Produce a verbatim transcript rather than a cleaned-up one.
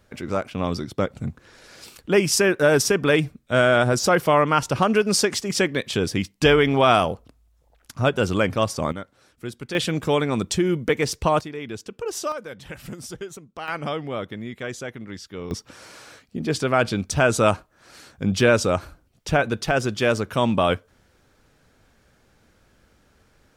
action I was expecting. Lee uh, Sibley uh, has so far amassed one hundred sixty signatures. He's doing well. I hope there's a link. I'll sign it. For his petition calling on the two biggest party leaders to put aside their differences and ban homework in U K secondary schools. You can just imagine Tezza and Jezza, Te- the Tezza-Jezza combo.